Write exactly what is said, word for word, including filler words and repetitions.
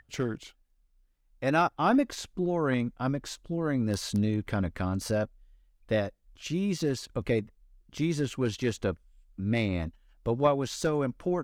church. And I, I'm exploring, I'm exploring this new kind of concept that Jesus, okay, Jesus was just a man, but what was so important